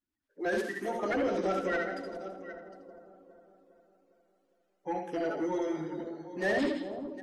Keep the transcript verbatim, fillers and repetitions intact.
معلش تكتبوا كمان ولا ده ممكن اقول نايم